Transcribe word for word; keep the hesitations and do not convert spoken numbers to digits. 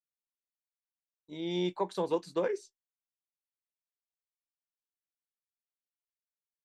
E qual que são os outros dois?